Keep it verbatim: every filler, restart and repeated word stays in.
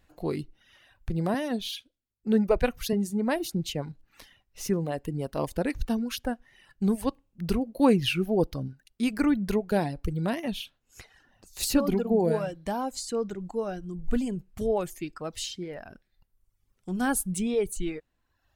такой, понимаешь? Ну, во-первых, потому что я не занимаюсь ничем, сил на это нет, а во-вторых, потому что, ну вот другой живот он, и грудь другая, понимаешь? Все другое. другое. Да, все другое. Ну, блин, пофиг вообще. У нас дети.